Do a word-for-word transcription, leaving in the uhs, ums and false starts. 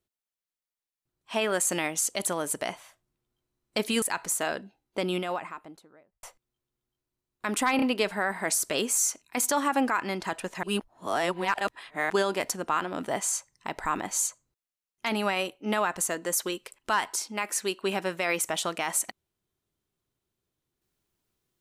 Hey listeners, it's Elizabeth. If you this episode, then you know what happened to Ruth. I'm trying to give her her space. I still haven't gotten in touch with her. We will get to the bottom of this, I promise. Anyway, no episode this week, but next week we have a very special guest.